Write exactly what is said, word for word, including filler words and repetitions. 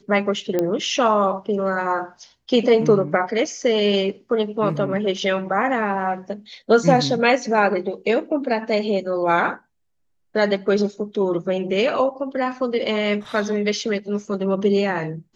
vai construir um shopping lá, que tem tudo Uhum, para crescer, por enquanto é uma uhum, região barata. Você acha uhum. mais válido eu comprar terreno lá, para depois no futuro vender, ou comprar fundo, é, fazer um investimento no fundo imobiliário?